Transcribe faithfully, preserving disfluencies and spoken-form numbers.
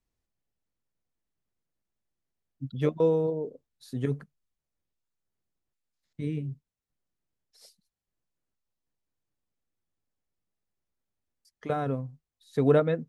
Yo, si yo sí, claro, seguramente.